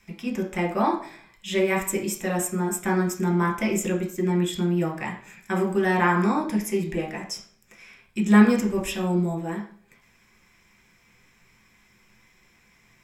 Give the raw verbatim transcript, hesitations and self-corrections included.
do tego, że ja chcę iść teraz na, stanąć na matę i zrobić dynamiczną jogę, a w ogóle rano to chcę iść biegać. I dla mnie to było przełomowe.